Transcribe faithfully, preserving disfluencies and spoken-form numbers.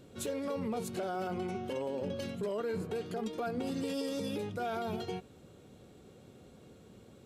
No más canto flores de campanillita